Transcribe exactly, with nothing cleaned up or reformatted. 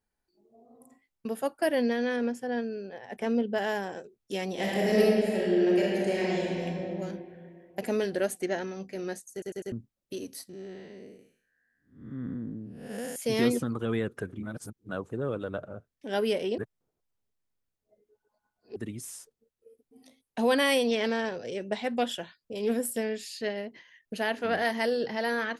بفكر ان انا مثلا اكمل بقى يعني اكاديميك في المجال بتاعي، يعني اللي هو اكمل دراستي بقى، ممكن ماستر، بي اتش. بس انت يعني اصلا غاوية تدريس او كده ولا لا؟ غاوية ايه؟ تدريس. هو انا يعني انا بحب اشرح يعني، بس مش مش عارفة بقى هل هل انا عارفة